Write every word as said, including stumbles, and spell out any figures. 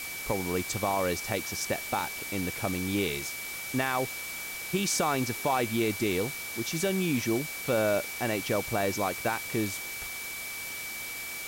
probably Tavares takes a step back in the coming years. Now, he signs a five-year deal, which is unusual for N H L players like that, because